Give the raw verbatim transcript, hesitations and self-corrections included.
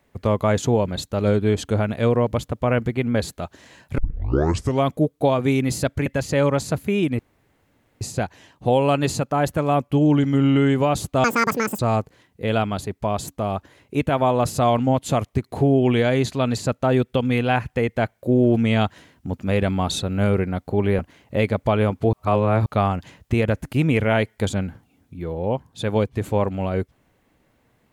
Kertoo kai Suomesta, löytyisiköhän Euroopasta parempikin mesta. Taistellaan kukkoa Viinissä, Britä seurassa Fiinissä. Hollannissa taistellaan tuulimyllyi vastaan. Saat elämäsi pastaa. Itävallassa on Mozartti kuulia, Islannissa tajuttomia lähteitä kuumia. Mut meidän maassa nöyrinä kuljan, eikä paljon puhkallakaan. Tiedät Kimi Räikkösen? Joo, se voitti Formula yksi.